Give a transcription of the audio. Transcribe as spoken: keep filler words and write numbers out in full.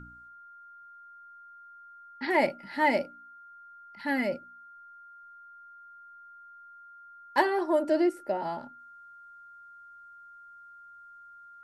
はい、はい、はい。ああ、本当ですか？